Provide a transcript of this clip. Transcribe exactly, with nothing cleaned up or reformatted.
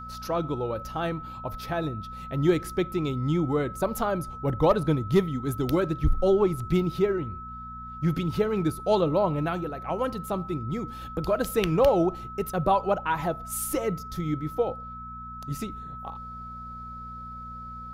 struggle or a time of challenge and you're expecting a new word, sometimes what God is going to give you is the word that you've always been hearing. You've been hearing this all along and now you're like, I wanted something new. But God is saying, no, it's about what I have said to you before. You see, uh,